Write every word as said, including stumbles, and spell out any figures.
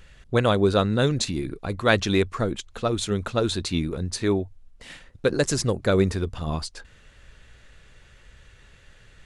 When I was unknown to you, I gradually approached closer and closer to you until... But let us not go into the past.